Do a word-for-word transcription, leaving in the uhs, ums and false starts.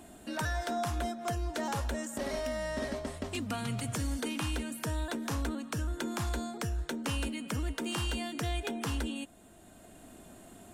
लायों में पंजाब से बांध चूंदड़ियों साको तो तेर धोती अगर की